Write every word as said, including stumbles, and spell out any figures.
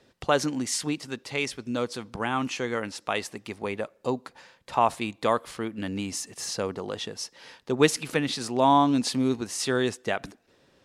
pleasantly sweet to the taste with notes of brown sugar and spice that give way to oak, toffee, dark fruit, and anise. It's so delicious. The whiskey finish is long and smooth with serious depth.